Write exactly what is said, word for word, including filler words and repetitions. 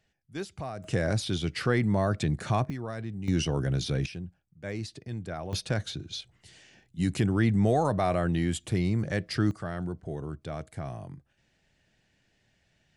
This podcast is a trademarked and copyrighted news organization based in Dallas, Texas. You can read more about our news team at true crime reporter dot com.